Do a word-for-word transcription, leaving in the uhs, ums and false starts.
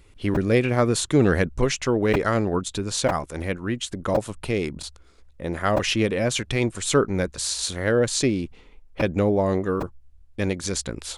He related how the schooner had pushed her way onwards to the south and had reached the Gulf of Cabes, and how she had ascertained for certain that the Sahara Sea had no longer in existence.